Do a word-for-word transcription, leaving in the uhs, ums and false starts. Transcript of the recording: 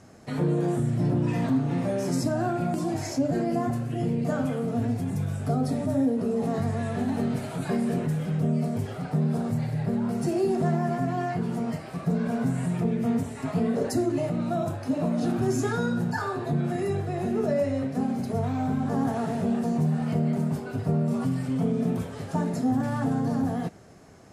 Ce soir je serai la fréquence quand tu me diras, diras tous les mots que je peux entendre murmurer par toi, par toi.